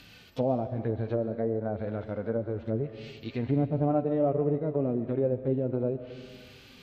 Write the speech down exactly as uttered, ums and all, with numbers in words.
toda la gente que se echaba en la calle en las, en las carreteras de Euskadi, y que encima esta semana tenía la rúbrica con la victoria de Pello antes de ahí.